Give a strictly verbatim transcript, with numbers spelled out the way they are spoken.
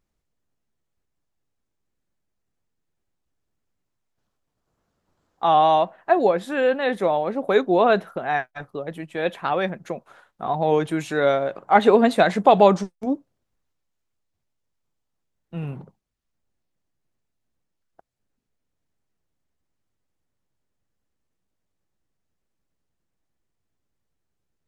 哦，哎，我是那种，我是回国很爱喝，就觉得茶味很重，然后就是，而且我很喜欢吃爆爆珠。嗯，